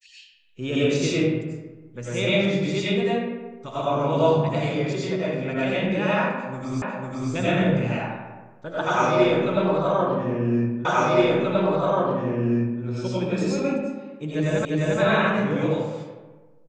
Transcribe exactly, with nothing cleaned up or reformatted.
هي بتشد، بس هي مش بشده تقرب لها، لا هي بتشدك في المكان بتاعك وفي الزمن بتاعك. فانت حرفيا كل ما بتقرب من حرفيا كل ما بتقرب من من الثقب الاسود، انت الزمن عندك بيقف.